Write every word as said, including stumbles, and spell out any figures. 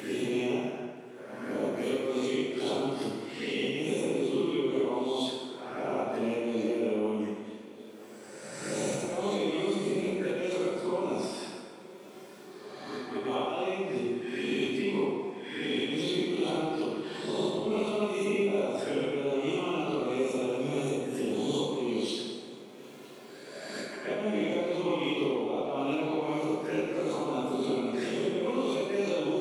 fino a che così tanti fini subito vamos a tener el día de hoy. Estamos en Dios tiene tres personas. Padre, Hijo y Espíritu Santo. Son personas distintas, pero de la misma naturaleza, de la misma esencia, Dios. Déjame explicar un poquito la manera como estas tres personas funcionan.